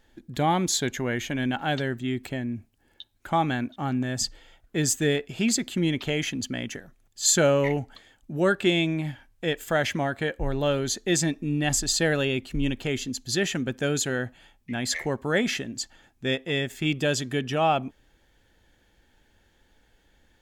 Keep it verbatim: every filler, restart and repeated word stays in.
Dom's situation, and either of you can comment on this, is that he's a communications major. So working at Fresh Market or Lowe's isn't necessarily a communications position, but those are nice corporations that if he does a good job,